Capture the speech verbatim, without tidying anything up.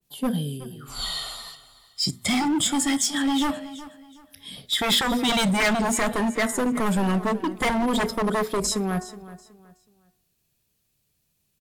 J'ai tellement de choses à dire, les gens. Je fais chauffer les D M de certaines personnes quand je n'en peux plus, tellement j'ai trop de réflexions là.